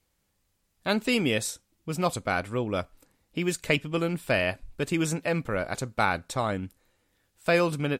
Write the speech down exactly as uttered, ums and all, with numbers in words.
Anthemius was not a bad ruler. He was capable and fair, but he was an emperor at a bad time. Failed military